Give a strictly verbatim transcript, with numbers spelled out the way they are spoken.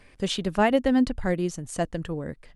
So she divided them into parties and set them to work.